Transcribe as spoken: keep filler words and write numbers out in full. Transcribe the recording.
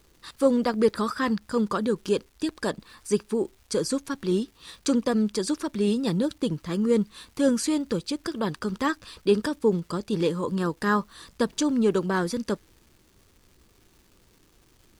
Vùng đặc biệt khó khăn không có điều kiện tiếp cận dịch vụ trợ giúp pháp lý. Trung tâm trợ giúp pháp lý nhà nước tỉnh Thái Nguyên thường xuyên tổ chức các đoàn công tác đến các vùng có tỷ lệ hộ nghèo cao, tập trung nhiều đồng bào dân tộc